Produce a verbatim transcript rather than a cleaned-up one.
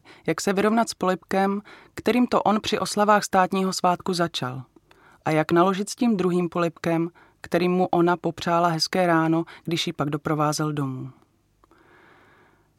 Jak se vyrovnat s polibkem, kterým to on při oslavách státního svátku začal. A jak naložit s tím druhým polibkem, kterým mu ona popřála hezké ráno, když ji pak doprovázel domů.